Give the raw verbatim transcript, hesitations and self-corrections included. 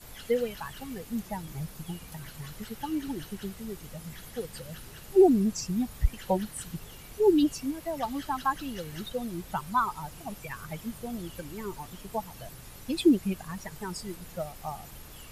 所以我也把这样的印象来提供给大家，就是当如果你最近真的觉得很挫折，莫名其妙被攻击，莫名其妙在网络上发现有人说你仿冒啊、造假，还是说你怎么样哦、啊，一些不好的，也许你可以把它想象是一个呃